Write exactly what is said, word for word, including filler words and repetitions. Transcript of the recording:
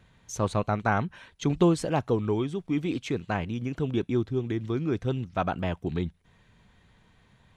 sáu sáu tám tám, chúng tôi sẽ là cầu nối giúp quý vị truyền tải đi những thông điệp yêu thương đến với người thân và bạn bè của mình.